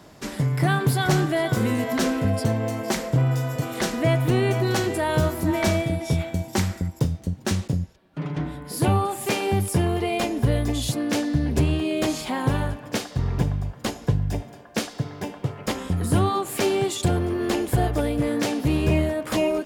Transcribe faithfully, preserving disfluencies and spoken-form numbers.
Komm schon, werd wütend, werd wütend auf mich. So viel zu den Wünschen, die ich hab. So viel Stunden verbringen wir pro